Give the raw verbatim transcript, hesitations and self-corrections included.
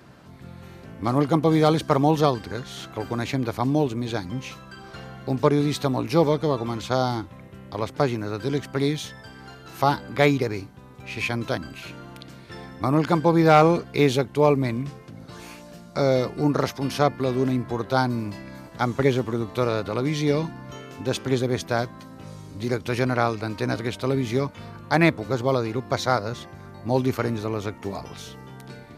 Manuel Campovidal és per molts altres, que el coneixem de fa molts més anys, un periodista molt jove que va començar a les pàgines de Teleexpress fa gairebé seixanta anys. Manuel Campovidal és actualment eh, un responsable d'una important empresa productora de televisió, després d'haver estat director general d'Antena tres Televisió, en èpoques, val a dir-ho, passades, molt diferents de les actuals.